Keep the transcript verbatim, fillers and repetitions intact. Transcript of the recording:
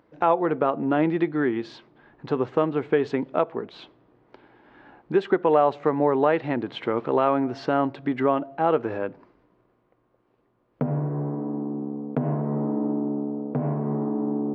outward about ninety degrees until the thumbs are facing upwards. This grip allows for a more light-handed stroke, allowing the sound to be drawn out of the head.